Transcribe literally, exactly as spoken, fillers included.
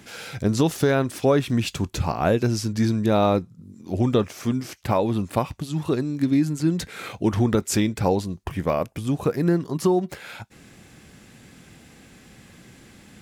Insofern freue ich mich total, dass es in diesem Jahr hundertfünftausend FachbesucherInnen gewesen sind und hundertzehntausend PrivatbesucherInnen und so.